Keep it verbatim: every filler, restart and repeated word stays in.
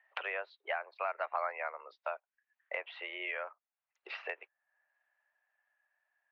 oturuyoruz. Yancılar da falan yanımızda. Hepsi yiyor. İstedik.